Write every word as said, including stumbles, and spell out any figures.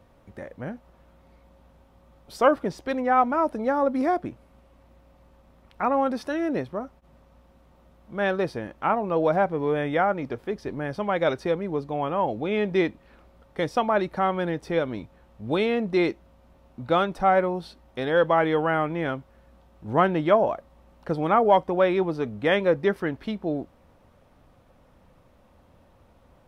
like that, man. Surf can spit in y'all mouth and y'all will be happy. I don't understand this, bro. Man, listen, I don't know what happened, but man, y'all need to fix it, man. Somebody got to tell me what's going on. When did, can somebody comment and tell me, when did Gun Titles and everybody around them run the yard? Because when I walked away, it was a gang of different people